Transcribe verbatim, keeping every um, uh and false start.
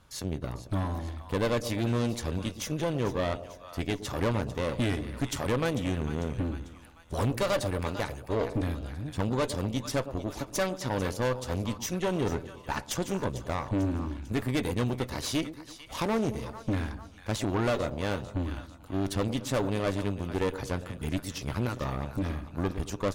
습니다. 아. 게다가 지금은 전기 충전료가 되게 저렴한데 예. 그 저렴한 이유는 음. 원가가 저렴한 게 아니고 네네. 정부가 전기차 보급 확장 차원에서 전기 충전료를 낮춰준 겁니다. 음. 근데 그게 내년부터 다시 환원이 돼요. 네. 다시 올라가면 음. 그 전기차 운행하시는 분들의 가장 큰 메리트 중에 하나가 네. 물론 배출가스